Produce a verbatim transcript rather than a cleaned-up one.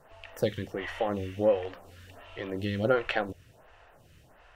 technically final world in the game. I don't count